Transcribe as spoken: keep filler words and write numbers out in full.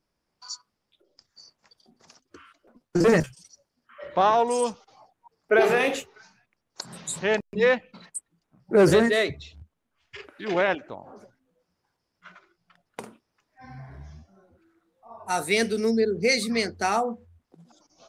Presente. Paulo. Presente. Renê. Presente. Presente. E o Wellington. Havendo número regimental,